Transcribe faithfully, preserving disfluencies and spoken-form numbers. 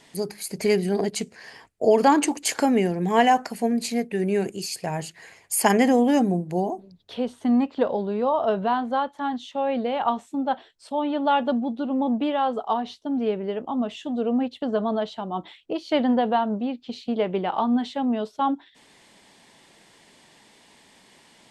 uzatıp işte televizyonu açıp oradan çok çıkamıyorum. Hala kafamın içine dönüyor işler. Sende de oluyor mu bu? Kesinlikle oluyor. Ee, Ben zaten şöyle aslında son yıllarda bu durumu biraz aştım diyebilirim ama şu durumu hiçbir zaman aşamam. İş yerinde ben bir kişiyle bile anlaşamıyorsam